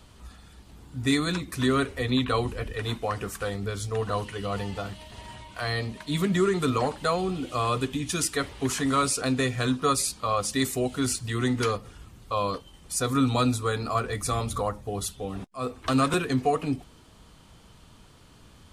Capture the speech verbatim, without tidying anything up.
They will clear any doubt at any point of time. There's no doubt regarding that. And even during the lockdown, uh, the teachers kept pushing us, and they helped us uh, stay focused during the uh, several months when our exams got postponed. Uh, another important